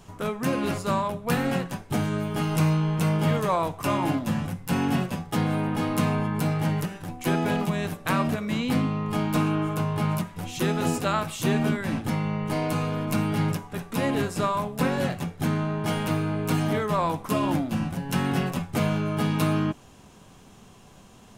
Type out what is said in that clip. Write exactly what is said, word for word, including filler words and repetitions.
The river's all wet, you're all chrome, dripping with alchemy. Shiver, stop shivering. The glitter's all wet, you're all chrome.